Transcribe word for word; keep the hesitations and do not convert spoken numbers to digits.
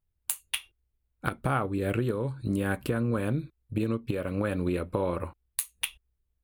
apar wiye aryo nya ki angwen bino pyera ngwen wiye aboro.